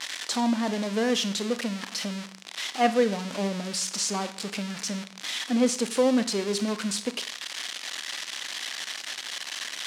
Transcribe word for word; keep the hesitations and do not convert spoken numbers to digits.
Tom had an aversion to looking at him. Everyone almost disliked looking at him, and his deformity was more conspicuous.